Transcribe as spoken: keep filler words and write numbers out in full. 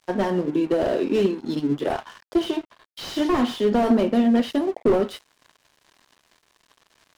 在努力的运营着，但是实打实的每个人的生活